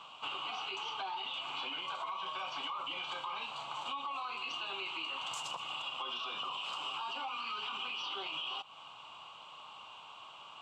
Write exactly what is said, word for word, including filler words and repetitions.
You speak Spanish? Señorita, ¿conoce usted al señor? ¿Viene usted con él? Nunca lo he visto en mi vida. What'd you say, though? I told him we were complete strangers.